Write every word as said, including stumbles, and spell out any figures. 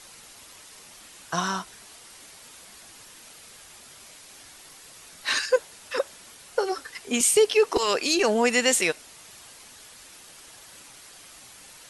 아.その、一石をこう、いい思い出ですよ。